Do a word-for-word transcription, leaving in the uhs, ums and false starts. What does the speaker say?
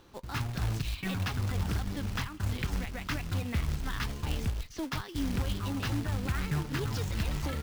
So while you waiting in the line, you just answer.